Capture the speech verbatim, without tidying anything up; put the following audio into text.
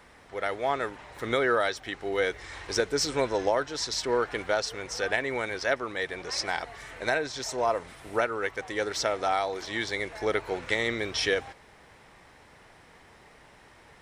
What I want to familiarize people with is that this is one of the largest historic investments that anyone has ever made into Snap. And that is just a lot of rhetoric that the other side of the aisle is using in political gamemanship.